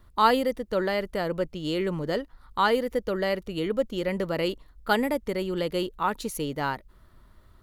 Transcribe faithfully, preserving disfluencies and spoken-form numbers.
ஆயிரத்து தொள்ளாயிரத்து அறுபத்தி ஏழு முதல் ஆயிரத்து தொள்ளாயிரத்து எழுபத்தி இரண்டு வரை கன்னடத் திரையுலகை ஆட்சி செய்தார்.